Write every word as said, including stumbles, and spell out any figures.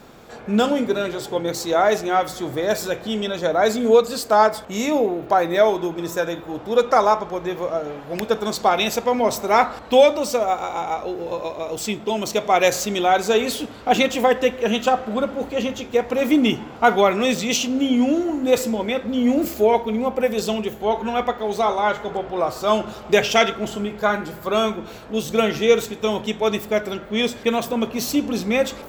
não em granjas comerciais, em aves silvestres aqui em Minas Gerais e em outros estados. E o painel do Ministério da Agricultura está lá para poder, com muita transparência, para mostrar todos a, a, a, os sintomas que aparecem similares a isso. A gente vai ter, a gente apura porque a gente quer prevenir. Agora, não existe nenhum, nesse momento, nenhum foco, nenhuma previsão de foco, não é para causar alarde com a população, deixar de consumir carne de frango. Os granjeiros que estão aqui podem ficar tranquilos, porque nós estamos aqui simplesmente